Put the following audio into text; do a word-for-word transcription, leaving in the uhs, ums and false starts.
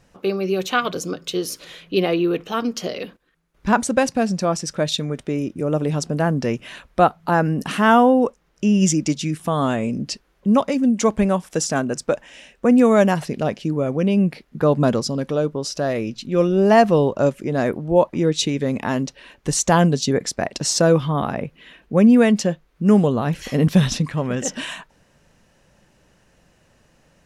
being with your child as much as, you know, you would plan to. Perhaps the best person to ask this question would be your lovely husband, Andy. But um, how easy did you find, not even dropping off the standards, but when you're an athlete like you were, winning gold medals on a global stage, your level of, you know, what you're achieving and the standards you expect are so high. When you enter normal life, in inverted commas,